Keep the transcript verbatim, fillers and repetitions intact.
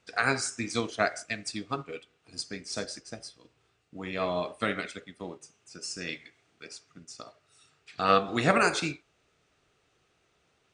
as the Zortrax M two hundred has been so successful, we are very much looking forward to, to seeing this printer. Um, we haven't actually